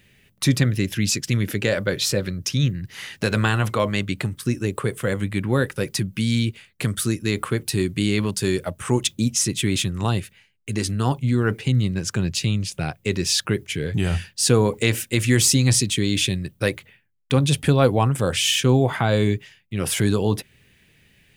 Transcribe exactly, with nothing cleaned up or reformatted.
Second Timothy three sixteen, we forget about seventeen, that the man of God may be completely equipped for every good work. Like to be completely equipped to be able to approach each situation in life. It is not your opinion that's going to change that. It is Scripture. Yeah. So if if you're seeing a situation, like don't just pull out one verse. Show how, you know, through the Old